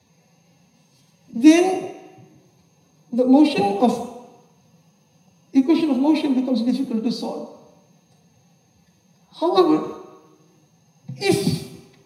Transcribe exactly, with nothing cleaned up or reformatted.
then the motion of equation of motion becomes difficult to solve. However, if